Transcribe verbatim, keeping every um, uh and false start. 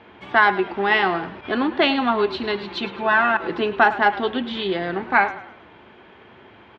sabe, com ela. Eu não tenho uma rotina de tipo, ah, eu tenho que passar todo dia, eu não passo.